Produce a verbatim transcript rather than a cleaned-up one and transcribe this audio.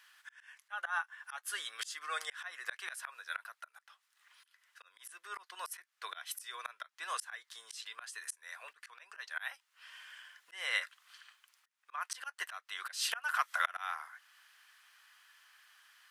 ただ熱い蒸し風呂に入るだけがサウナじゃなかったんだと、その水風呂とのセットが必要なんだっていうのを最近知りましてですね、ほんと去年ぐらいじゃないで、間違ってたっていうか知らなかったから